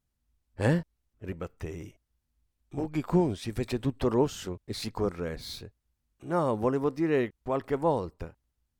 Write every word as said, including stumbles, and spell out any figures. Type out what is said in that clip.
Eh? Ribattei. Mughi-kun si fece tutto rosso e si corresse. No, volevo dire qualche volta.